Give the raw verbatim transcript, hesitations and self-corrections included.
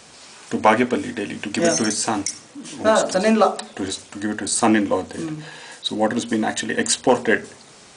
to Bagyapalli, Delhi, to give yeah. it to his son. Ah, son-in-law. To, his, to give it to his son-in-law there. Mm. So water has been actually exported